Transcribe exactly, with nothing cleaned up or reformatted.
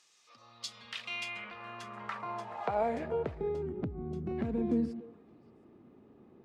I haven't been